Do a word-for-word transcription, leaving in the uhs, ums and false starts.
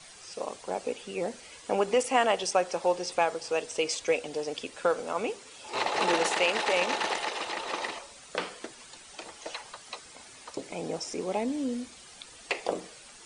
So I'll grab it here. And with this hand, I just like to hold this fabric so that it stays straight and doesn't keep curving on me. And do the same thing. And you'll see what I mean.